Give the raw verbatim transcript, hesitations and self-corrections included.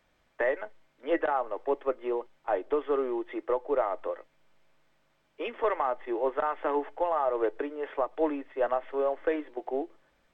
Ten nedávno potvrdil aj dozorujúci prokurátor. Informáciu o zásahu v Kolárove priniesla polícia na svojom Facebooku,